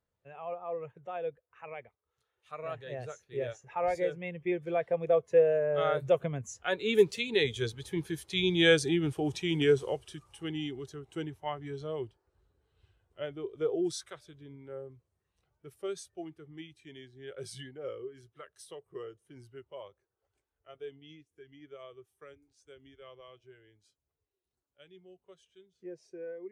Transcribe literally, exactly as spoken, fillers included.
And our, our dialogue, haraga. Haraga, yes, exactly. Yes, yeah. Haraga so, is meaning people like come without uh, uh, documents. And even teenagers between fifteen years, even fourteen years, up to twenty, whatever, twenty-five years old. And they're all scattered in. Um, the first point of meeting is, as you know, is Blackstock Road, Finsbury Park, and they meet. They meet other friends. They meet other Algerians. Any more questions? Yes. Uh,